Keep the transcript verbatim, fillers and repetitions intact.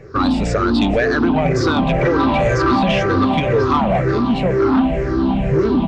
Society where everyone's served according to his position in the feudal hierarchy.